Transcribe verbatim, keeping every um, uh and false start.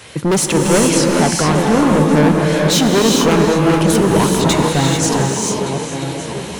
If Mister Brace had gone home with her, she would have grumbled because he walked too fast.